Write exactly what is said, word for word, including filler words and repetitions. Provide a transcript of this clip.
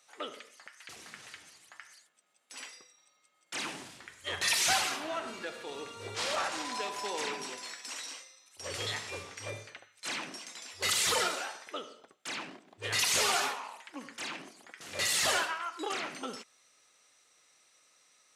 Wonderful, wonderful.